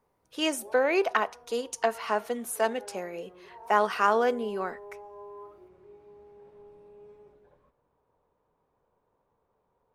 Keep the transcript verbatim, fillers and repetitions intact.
He is buried at Gate of Heaven Cemetery, Valhalla, New York.